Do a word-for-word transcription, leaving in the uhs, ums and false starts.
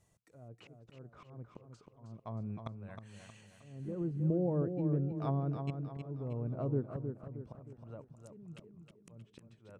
uh, Kickstarter comic books on, on, on there. And there was more even on, on Indiegogo and other other other platforms that didn't get bunched into that